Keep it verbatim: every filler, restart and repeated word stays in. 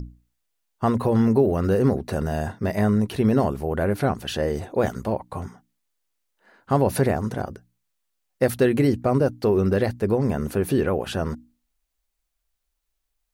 Han kom gående emot henne med en kriminalvårdare framför sig och en bakom. Han var förändrad. Efter gripandet och under rättegången för fyra år sedan